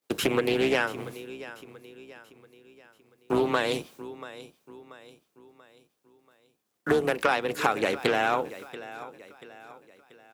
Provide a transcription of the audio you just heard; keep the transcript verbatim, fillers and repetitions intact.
พิมพ์วันนี้หรือยังรู้ไหมรู้ไหมรู้ไหมรู้ไหมรู้ไหมเรื่องนั้นกลายเป็นข่าวใหญ่ไปแล้ว